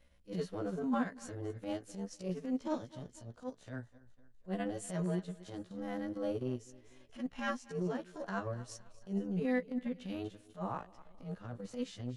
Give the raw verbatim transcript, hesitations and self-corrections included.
It is one of the marks of an advancing state of intelligence and culture, when an assemblage of gentlemen and ladies can pass delightful hours in the mere interchange of thought and conversation.